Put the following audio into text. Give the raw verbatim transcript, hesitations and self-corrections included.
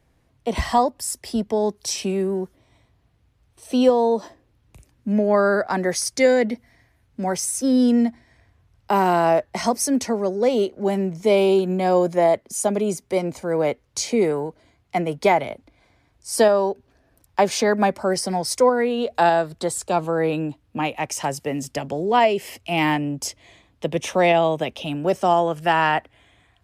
it helps people to feel more understood, more seen, uh, helps them to relate when they know that somebody's been through it too and they get it. So I've shared my personal story of discovering my ex-husband's double life and the betrayal that came with all of that.